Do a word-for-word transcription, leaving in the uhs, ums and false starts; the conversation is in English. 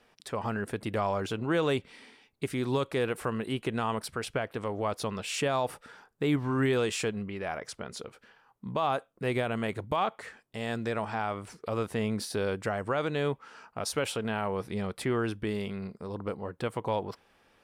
to one hundred fifty dollars. And really, if you look at it from an economics perspective of what's on the shelf, they really shouldn't be that expensive. But they got to make a buck, and they don't have other things to drive revenue, especially now with, you know, tours being a little bit more difficult with